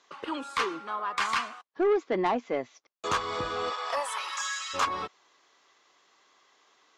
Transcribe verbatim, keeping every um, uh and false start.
No, I don't. Who is the nicest?